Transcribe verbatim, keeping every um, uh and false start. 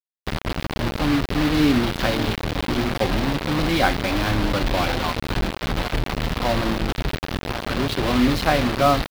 มันก็ไม่ได้มีใครผมก็ไม่ได้อยากแต่งงานบ่อยๆหรอกพอมันรู้สึกว่ามันไม่ใช่มันก็